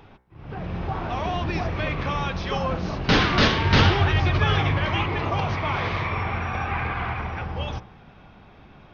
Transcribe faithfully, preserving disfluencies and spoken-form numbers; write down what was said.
Are all these May cards yours?